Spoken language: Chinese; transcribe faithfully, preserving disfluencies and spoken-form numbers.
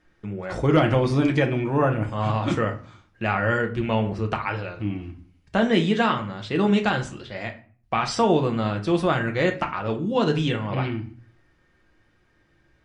模样。回转寿司那电动桌是啊，是俩人兵帮武司打起来了。嗯，但这一仗呢，谁都没干死谁，把瘦子呢就算是给打的窝在地上了吧。嗯